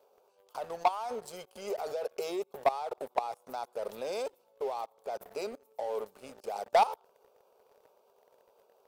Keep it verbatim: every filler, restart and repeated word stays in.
हनुमान जी की अगर एक बार उपासना कर लें तो आपका दिन और भी ज्यादा